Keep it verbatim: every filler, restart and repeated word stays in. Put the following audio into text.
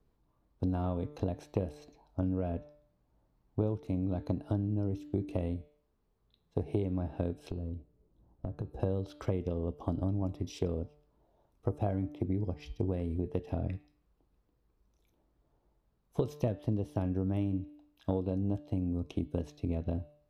but now it collects dust unread, wilting like an unnourished bouquet. So here my hopes lay, like a pearl's cradle upon unwanted shores, preparing to be washed away with the tide. Footsteps in the sand remain, although nothing will keep us together,